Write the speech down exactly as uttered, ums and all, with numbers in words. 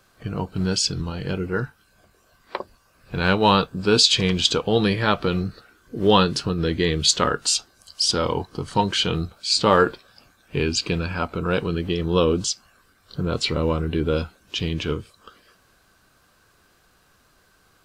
I can open this in my editor. And I want this change to only happen once when the game starts. So the function start is going to happen right when the game loads, and that's where I want to do the change of